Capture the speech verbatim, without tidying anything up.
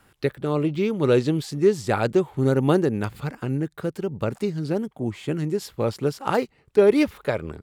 Technology ملٲزم سٕندِس زیادٕ ہۄنرمند نفر اننہٕ خٲطرٕ بھرتی ہنزن کوششن ہٕندس فٲصلس آیہ تعریف کرنہٕ۔